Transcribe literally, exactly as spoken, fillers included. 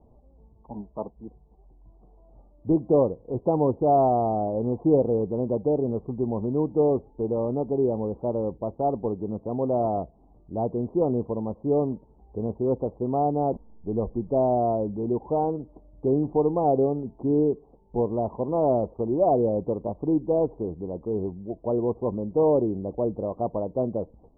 compartir. Víctor, estamos ya en el cierre de Planeta Terry en los últimos minutos, pero no queríamos dejar pasar porque nos llamó la, la atención la información que nos llegó esta semana del hospital de Luján, que informaron que por la jornada solidaria de tortas fritas, de la cual vos sos mentor y en la cual trabajás para tantas